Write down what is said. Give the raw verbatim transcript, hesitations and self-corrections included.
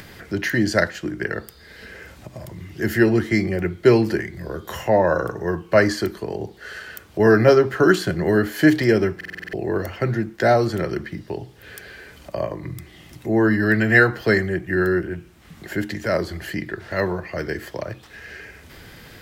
The tree is actually there. Um, if you're looking at a building or a car or a bicycle or another person or fifty other people or one hundred thousand other people, um, or you're in an airplane at your fifty thousand feet or however high they fly,